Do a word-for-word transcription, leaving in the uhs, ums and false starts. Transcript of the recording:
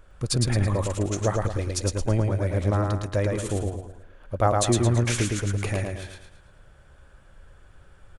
But Pencroft walked rapidly to the point where they had landed the day before, about two hundred feet from the cave.